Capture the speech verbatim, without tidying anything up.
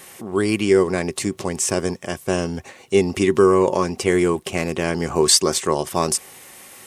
Radio ninety-two point seven F M in Peterborough, Ontario, Canada. I'm your host, Lester Alphonse.